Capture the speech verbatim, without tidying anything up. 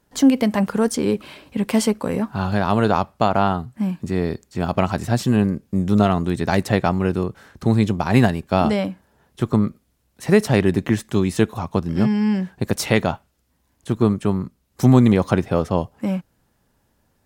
춘기 땐 단 그러지 이렇게 하실 거예요. 아, 아무래도 아빠랑 네. 이제 지금 아빠랑 같이 사시는 누나랑도 이제 나이 차이가 아무래도 동생이 좀 많이 나니까 네. 조금 세대 차이를 느낄 수도 있을 것 같거든요. 음. 그러니까 제가 조금 좀 부모님의 역할이 되어서 네.